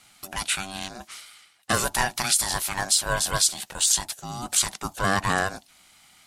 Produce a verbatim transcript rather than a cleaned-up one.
oblečením. Dovolte, který jste za financování z vlastních prostředků, předpokládám.